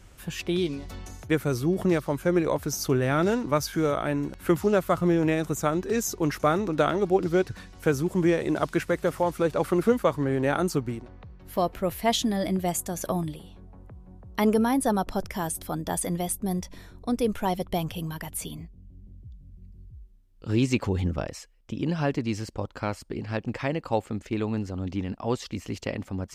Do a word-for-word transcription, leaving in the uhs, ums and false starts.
verstehen. Wir versuchen ja vom Family Office zu lernen, was für einen fünfhundertfachen Millionär interessant ist und spannend und da angeboten wird, versuchen wir in abgespeckter Form vielleicht auch für einen fünffachen Millionär anzubieten. For Professional Investors Only. Ein gemeinsamer Podcast von Das Investment und dem Private Banking Magazin. Risikohinweis. Die Inhalte dieses Podcasts beinhalten keine Kaufempfehlungen, sondern dienen ausschließlich der Information